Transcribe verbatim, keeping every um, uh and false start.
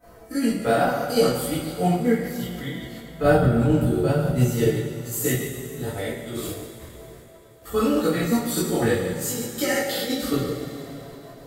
une part, et ensuite on multiplie par le nombre de parts désirées. C'est la règle de l'eau. Prenons comme exemple ce problème. Si quatre litres d'eau